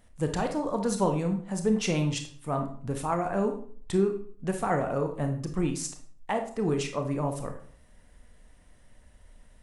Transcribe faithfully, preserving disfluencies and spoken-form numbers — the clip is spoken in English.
The title of this volume has been changed from The Pharaoh to The Pharaoh and the Priest, at the wish of the author.